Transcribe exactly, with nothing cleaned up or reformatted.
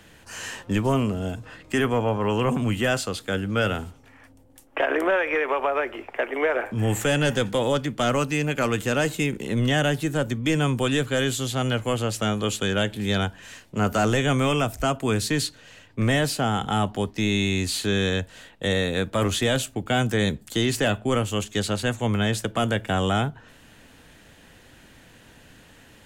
Λοιπόν, κύριε Παπαπροδρόμου, γεια σας, καλημέρα. Καλημέρα κύριε Παπαδάκη, καλημέρα. Μου φαίνεται ότι παρότι είναι καλοκαιράκι, μια ρακή θα την πίναμε πολύ ευχαρίστως αν ερχόσασταν εδώ στο Ηράκλειο για να, να τα λέγαμε όλα αυτά που εσείς μέσα από τις ε, ε, παρουσιάσεις που κάνετε και είστε ακούραστος και σας εύχομαι να είστε πάντα καλά.